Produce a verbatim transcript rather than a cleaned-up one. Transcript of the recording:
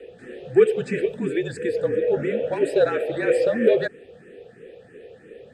Vou discutir junto com os líderes que estão junto comigo qual será a filiação e, obviamente,